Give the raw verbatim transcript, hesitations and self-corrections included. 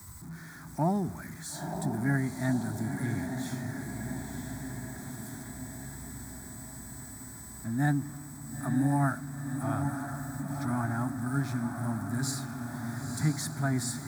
always to the very end of the age. And then a more uh, drawn out version of this takes place